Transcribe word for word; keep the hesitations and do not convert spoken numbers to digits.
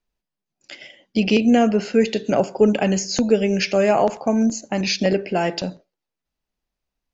Die Gegner befürchteten aufgrund eines zu geringen Steueraufkommens eine schnelle Pleite.